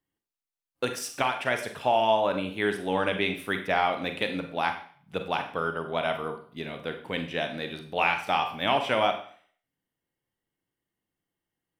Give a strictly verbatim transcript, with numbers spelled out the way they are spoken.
like Scott tries to call and he hears Lorna being freaked out, and they get in the black the Blackbird or whatever, you know, their Quinjet, and they just blast off, and they all show up.